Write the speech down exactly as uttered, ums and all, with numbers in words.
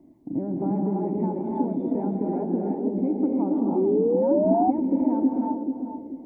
They're advising the county's two hundred thousand residents to take precautions not to get the